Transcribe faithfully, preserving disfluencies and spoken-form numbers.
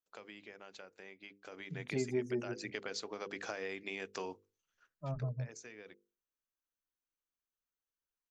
कवि कहना चाहते हैं कि कवि ने जी किसी जी के जी जी पिताजी जी। के पैसों का कभी खाया ही नहीं है, तो हाँ तो हाँ हाँ। ऐसे करके